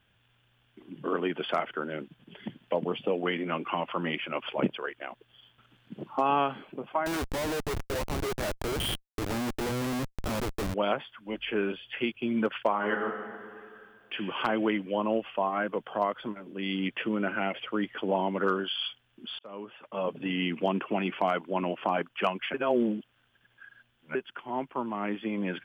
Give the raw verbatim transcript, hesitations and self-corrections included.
early this afternoon. But we're still waiting on confirmation of flights right now. Uh, the fire is well over four hundred hectares. The wind blowing out of the west, which is taking the fire to Highway one oh five, approximately two and a half, three kilometers south of the one twenty-five, one oh five junction. It's compromising is